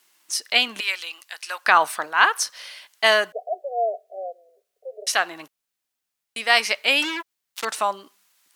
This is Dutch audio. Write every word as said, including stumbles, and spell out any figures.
één leerling het lokaal verlaat. Uh, de andere uh, staan in een... Die wijzen één soort van